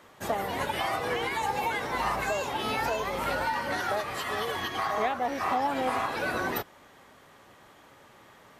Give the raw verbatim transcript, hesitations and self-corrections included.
Yeah, but he's pulling it.